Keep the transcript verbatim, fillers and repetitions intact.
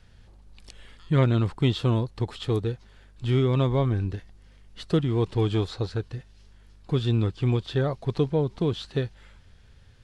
ヨハネの福音書の特徴で、重要な場面で一人を登場させて、個人の気持ちや言葉を通して